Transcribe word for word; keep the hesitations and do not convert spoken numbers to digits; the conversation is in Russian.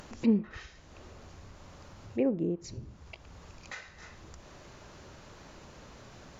Билл Гейтс.